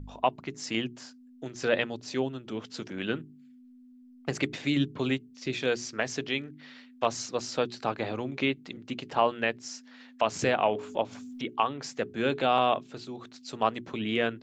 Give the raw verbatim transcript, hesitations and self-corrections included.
abgezielt unsere Emotionen durchzuwühlen. Es gibt viel politisches Messaging, was, was heutzutage herumgeht im digitalen Netz, was sehr auf, auf die Angst der Bürger versucht zu manipulieren,